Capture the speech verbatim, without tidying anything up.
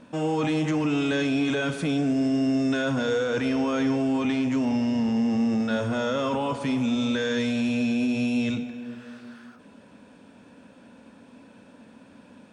يولج الليل في النهار ويولج النهار في الليل